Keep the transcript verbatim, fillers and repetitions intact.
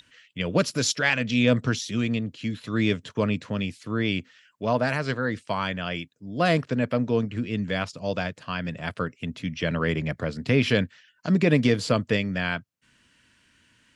you know, what's the strategy I'm pursuing in Q three of twenty twenty-three? Well, that has a very finite length. And if I'm going to invest all that time and effort into generating a presentation, I'm going to give something that